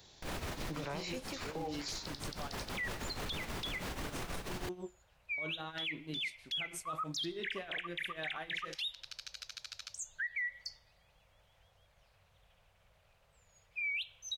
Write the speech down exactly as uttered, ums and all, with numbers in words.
Gravity Falls. Online nicht. Du kannst zwar vom Bild her ungefähr einschätzen.